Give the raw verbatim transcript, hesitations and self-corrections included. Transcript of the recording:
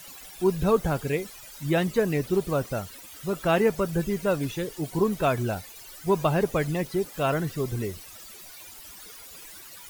उद्धव ठाकरे यांच्या नेतृत्वाचा व कार्यपद्धतीचा विषय उकरून काढला व बाहेर पडण्याचे कारण शोधले.